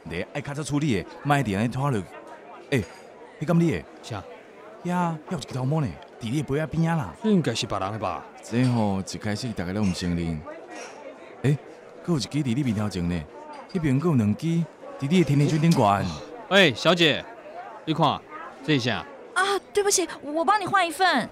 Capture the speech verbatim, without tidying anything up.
你爱较早处理的，卖伫安尼拖落。诶，迄咁你的？啥？呀，还有一条毛呢，伫你杯仔边仔啦。应该是别人的吧？这吼一开始大家拢唔承认。诶，佫有一支伫你面头前呢，迄边佫有两支伫你的甜甜圈顶管。喂，小姐，你看这一下。啊，对不起，我帮你换一份。